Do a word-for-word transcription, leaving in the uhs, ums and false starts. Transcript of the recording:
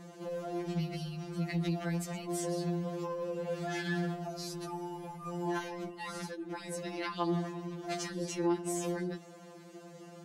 Maybe you could be bridesmaids. I've never been a bridesmaid at home. I turned to once from